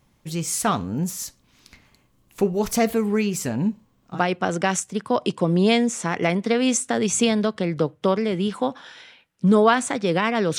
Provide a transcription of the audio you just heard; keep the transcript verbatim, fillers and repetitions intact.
his sons, for whatever reason, bypass gástrico, y comienza la entrevista diciendo que el doctor le dijo, no vas a llegar a los